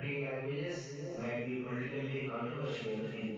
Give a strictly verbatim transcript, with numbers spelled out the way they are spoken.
Topic, I will just might be politically controversial in